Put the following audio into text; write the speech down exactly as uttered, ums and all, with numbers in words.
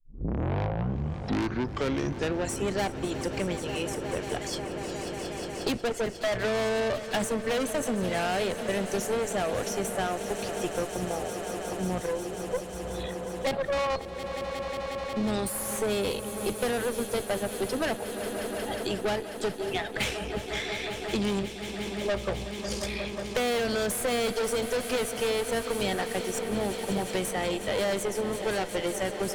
Perro caliente. Algo así rapidito que me llegue super flash. Y pues el perro a simple vista se miraba bien, pero entonces el sabor sí estaba un poquitico como, como rojo. Pero no sé, y pero resulta que pasa mucho, pero igual yo tenía hambre. Y yo loco. Pero no sé, yo siento que es que esa comida en la calle es como, como pesadita, y a veces uno por la pereza de cocinar